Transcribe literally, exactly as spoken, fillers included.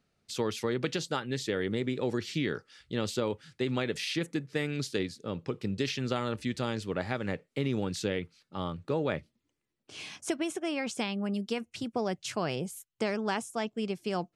source for you, but just not in this area, maybe over here. You know, so they might have shifted things. They um, put conditions on it a few times, but I haven't had anyone say, um, go away. So basically you're saying when you give people a choice, they're less likely to feel